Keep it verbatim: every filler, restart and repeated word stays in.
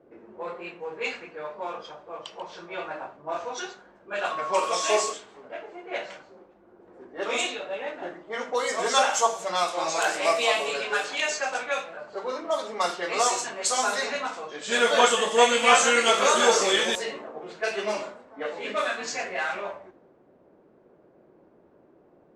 ότι υποδείχθηκε ο χώρος αυτός ως σημείο μεταμόρφωσης, μεταμορφώσεως για τη θητεία σας. Το ίδιο δεν λέμε. Κύριε Ποίδη, δεν άκουσα πουθενά το όνομα της Δημάρχου. Επί αντιδημαρχίας Καταριώτητας. Εγώ δεν μιλάω για τη Δημαρχία, μιλάω σαν δήμαρχος. Εσύ είναι κόστο το πρόβλημά σου είναι να ακουστεί ο Ποίδης. Αποκλειστικά και μόνο. Είπαμε εμείς κάτι άλλο.